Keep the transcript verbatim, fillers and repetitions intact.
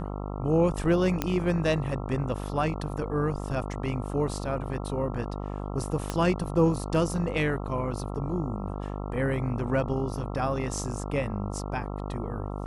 More thrilling even than had been the flight of the Earth after being forced out of its orbit was the flight of those dozen air cars of the moon, bearing the rebels of Dalius' Gens back to Earth.